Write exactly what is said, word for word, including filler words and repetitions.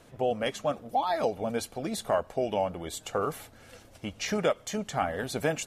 Bull Mix went wild when this police car pulled onto his turf. He chewed up two tires, eventually